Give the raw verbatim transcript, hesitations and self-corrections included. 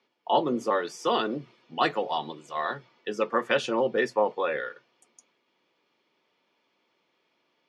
Almanzar's son, Michael Almanzar, is a professional baseball player.